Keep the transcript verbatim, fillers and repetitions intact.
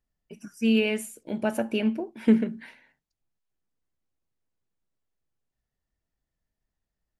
Esto sí es un pasatiempo.